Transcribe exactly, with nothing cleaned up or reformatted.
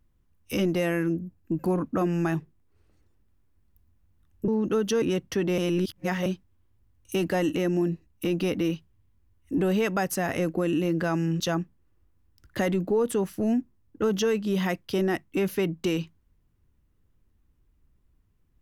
e nder gurdom man. Ndu ɗo joɗi yettude yahe e galɗe mum e geɗe do heɓata e golle ngam jam. Kadi goto fuu ɗo jogi hakke naɗɗe fedde.